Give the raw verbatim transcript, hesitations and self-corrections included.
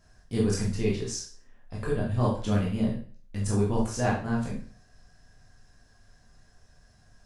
It was contagious. I could not help joining in, and so we both sat laughing.